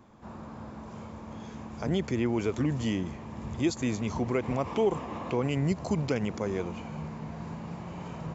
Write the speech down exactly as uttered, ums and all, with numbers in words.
Они перевозят людей. Если из них убрать мотор, то они никуда не поедут.